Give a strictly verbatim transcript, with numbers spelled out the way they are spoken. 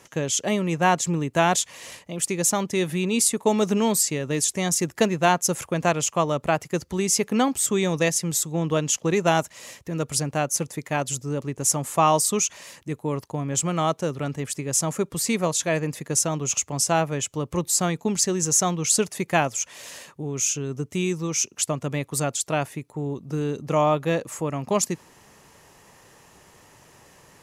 em unidades militares. A investigação teve início com uma denúncia da existência de candidatos a frequentar a Escola Prática de Polícia que não possuíam o décimo segundo ano de escolaridade, tendo apresentado certificados de habilitação falsos. De acordo com a mesma nota, durante a investigação foi possível chegar à identificação dos responsáveis pela produção e comercialização dos certificados. Os detidos, que estão também acusados de tráfico de droga, foram constituídos